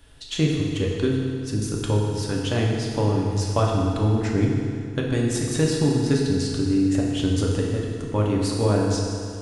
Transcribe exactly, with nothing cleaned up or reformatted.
His chief objective, since the talk with Sir James following his fight in the dormitory, had been successful resistance to the exactions of the head of the body of squires.